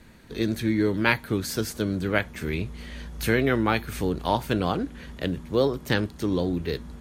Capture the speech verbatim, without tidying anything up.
into your macro system directory, turn your microphone off and on, and it will attempt to load it.